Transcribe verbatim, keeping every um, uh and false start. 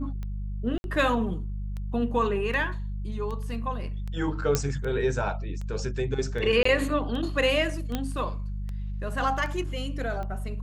um cão com coleira e outro sem coleira. E o cão sem coleira, exato, isso. Então você tem dois cães. Preso, um preso, um solto. Então, se ela tá aqui dentro, ela tá sem